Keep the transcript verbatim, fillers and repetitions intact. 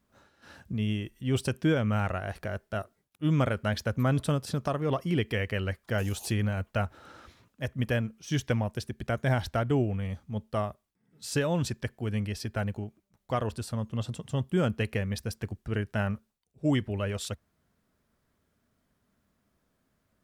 Niin just se työmäärä ehkä, että ymmärretäänkö sitä, että mä en nyt sano, että siinä tarvii olla ilkeä kellekään just siinä, että, että miten systemaattisesti pitää tehdä sitä duunia, mutta se on sitten kuitenkin sitä niin kuin karusti sanottuna, se on työn tekemistä sitten, kun pyritään huipulle jossakin.